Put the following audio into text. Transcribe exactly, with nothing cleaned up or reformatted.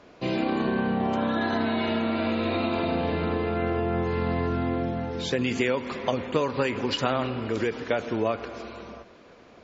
Zenideok autor da ikusten gure pekatuak